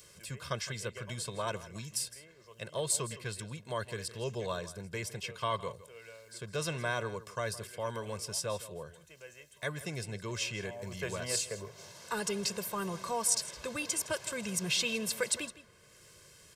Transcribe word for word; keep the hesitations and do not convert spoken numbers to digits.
two countries that produce a lot of wheat, and also because the wheat market is globalized and based in Chicago. So it doesn't matter what price the farmer wants to sell for. Everything is negotiated in the U S. Adding to the final cost, the wheat is put through these machines for it to be